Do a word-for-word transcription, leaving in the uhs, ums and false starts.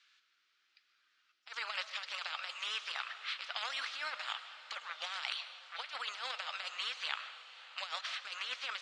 Everyone is talking about magnesium. It's all you hear about. But why? What do we know about magnesium? Well, magnesium is